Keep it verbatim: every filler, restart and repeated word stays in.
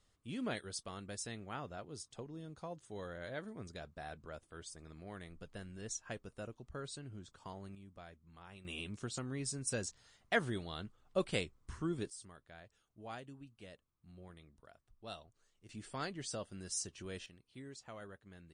You might respond by saying, wow, that was totally uncalled for. Everyone's got bad breath first thing in the morning. But then this hypothetical person who's calling you by my name for some reason says, everyone, okay, prove it, smart guy. Why do we get morning breath? Well, if you find yourself in this situation, here's how I recommend that